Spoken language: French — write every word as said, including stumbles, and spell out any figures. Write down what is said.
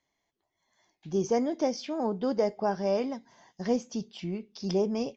Des annotations au dos d'aquarelles restituent qu'il aimait